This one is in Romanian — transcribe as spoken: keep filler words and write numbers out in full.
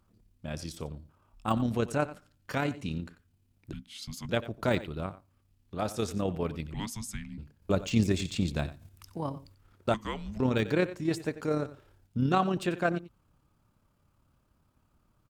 mi-a zis omul. Am învățat kiting, deci să se dea cu kite-ul, da? Lasă snowboarding. Lasă sailing. La cincizeci și cinci de ani. Wow. Dacă am un regret este că n-am încercat nimic.